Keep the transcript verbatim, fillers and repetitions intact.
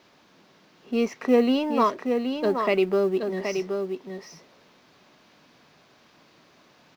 He is clearly he not is clearly a, not credible witness. a credible witness.